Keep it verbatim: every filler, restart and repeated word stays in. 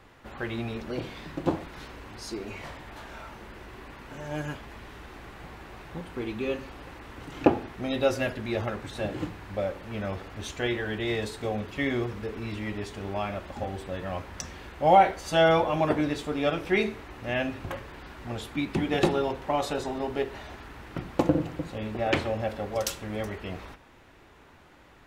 pretty neatly. Let's see. Uh, looks pretty good. I mean, it doesn't have to be one hundred percent, but you know, the straighter it is going through, the easier it is to line up the holes later on. All right, so I'm going to do this for the other three, and I'm going to speed through this little process a little bit so you guys don't have to watch through everything.